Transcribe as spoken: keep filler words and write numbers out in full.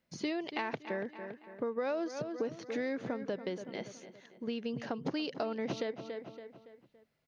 Soon after, Burroughs withdrew from the business, leaving complete ownership